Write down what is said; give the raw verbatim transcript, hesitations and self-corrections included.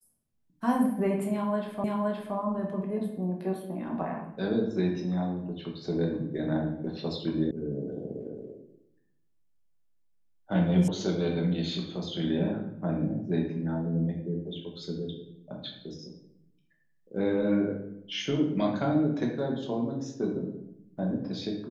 Ha, zeytinyağları falan, yağları falan da yapabiliyorsun, yapıyorsun ya bayağı. Evet, zeytinyağlı da çok severim. Genellikle fasulye. e, Hani bu severim, yeşil fasulye. Hani zeytinyağlı yemekleri de çok severim açıkçası. Ee, Şu makarna tekrar bir sormak istedim. Hani teşekkür